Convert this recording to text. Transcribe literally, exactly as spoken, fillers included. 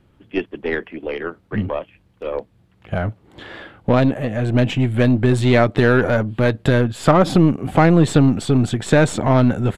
It's just a day or two later, pretty mm-hmm. much. So. Okay. Well, and as mentioned, you've been busy out there, uh, but uh, saw some finally some some success on the